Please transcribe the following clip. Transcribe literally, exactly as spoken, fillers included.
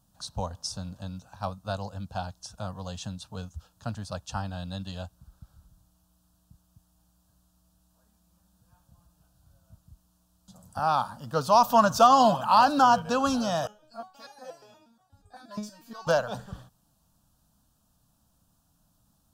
exports and, and how that'll impact uh, relations with countries like China and India. Ah, it goes off on its own. I'm not doing it. Okay. That makes me feel better.